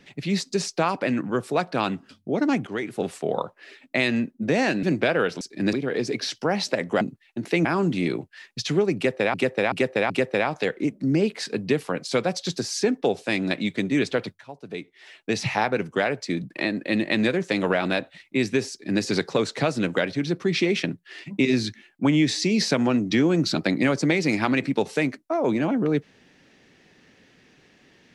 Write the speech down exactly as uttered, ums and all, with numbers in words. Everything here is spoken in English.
If you just stop and reflect on what am I grateful for? And then even better as in the leader is express that gratitude and think around you is to really get that out, get that out, get that out, get that out there. It makes a difference. So that's just a simple thing that you can do to start to cultivate this habit of gratitude. And, and, and the other thing around that is this, and this is a close cousin of gratitude, is appreciation. Is when you see someone doing something, you know, it's amazing how many people think, oh, you know, I really